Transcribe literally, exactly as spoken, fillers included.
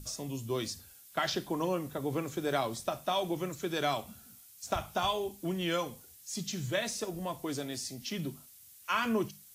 ação dos dois. Caixa Econômica, governo federal. Estatal, governo federal. Estatal, União. Se tivesse alguma coisa nesse sentido, a notícia